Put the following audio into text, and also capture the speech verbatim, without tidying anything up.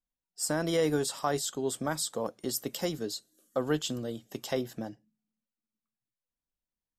San Diego High School's mascot is the Cavers, originally the Cavemen.